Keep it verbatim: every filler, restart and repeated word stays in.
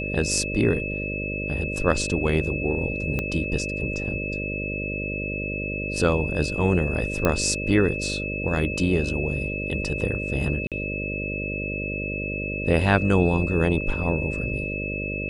As spirit, I had thrust away the world in the deepest contempt. So, as owner, I thrust spirits or ideas away into their vanity. They have no longer any power over me.